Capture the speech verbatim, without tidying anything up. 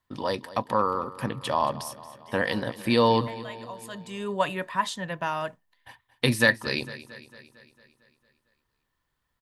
like, upper kind of jobs that are in that field. And like also do what you're passionate about. Exactly.